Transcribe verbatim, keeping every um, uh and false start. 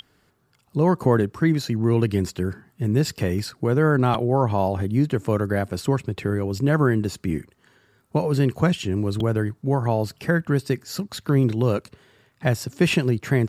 A lower court had previously ruled against her. In this case, whether or not Warhol had used her photograph as source material was never in dispute. What was in question was whether Warhol's characteristic silk-screened look had sufficiently transformed